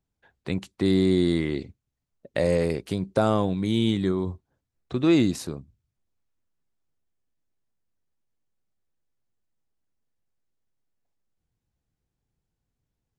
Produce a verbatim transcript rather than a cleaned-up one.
Tem que ter é, quentão, milho, tudo isso.